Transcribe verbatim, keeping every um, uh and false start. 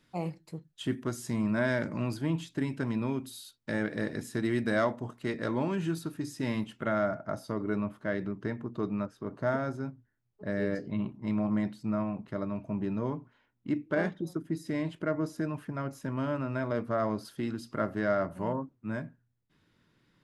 certo. Tipo assim, né? Uns vinte, trinta minutos é, é- seria o ideal, porque é longe o suficiente para a sogra não ficar aí o tempo todo na sua casa, é, Entendi. em, em momentos não que ela não combinou, e perto o Aham. suficiente para você no final de semana, né, levar os filhos para ver a avó, né?